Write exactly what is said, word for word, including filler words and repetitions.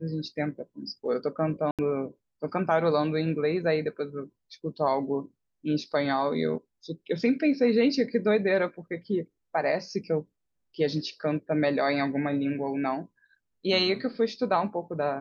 a gente tenta, vamos supor, eu tô cantando, tô cantarolando em inglês, aí depois eu escuto algo em espanhol e eu, eu sempre pensei, gente, que doideira, porque que parece que, eu, que a gente canta melhor em alguma língua ou não. E aí que eu fui estudar um pouco da,